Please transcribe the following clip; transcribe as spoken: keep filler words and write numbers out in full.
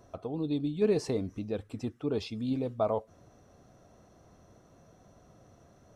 uno dei migliori esempi di architettura civile barocca